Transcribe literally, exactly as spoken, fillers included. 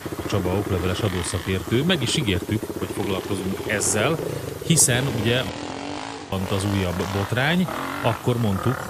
Csaba okleveles adószakértő. Meg is ígértük, hogy foglalkozunk ezzel, hiszen ugye pont az újabb botrány, akkor mondtuk,